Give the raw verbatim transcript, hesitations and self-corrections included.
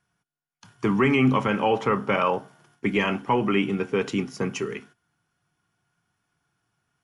The ringing of an altar bell began probably in the thirteenth century.